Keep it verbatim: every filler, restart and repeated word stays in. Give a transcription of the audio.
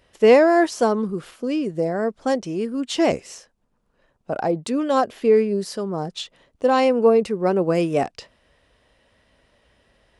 There are some who flee, there are plenty who chase. But I do not fear you so much that I am going to run away yet.